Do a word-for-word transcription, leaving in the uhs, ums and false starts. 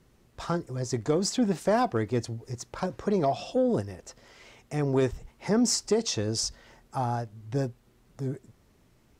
as it goes through the fabric, it's, it's putting a hole in it. And with hem stitches, uh, the, the,